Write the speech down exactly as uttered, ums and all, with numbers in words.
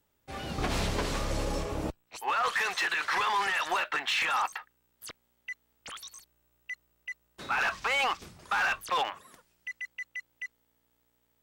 Welcome to the GrummelNet Weapon Shop. Bada bing, bada boom.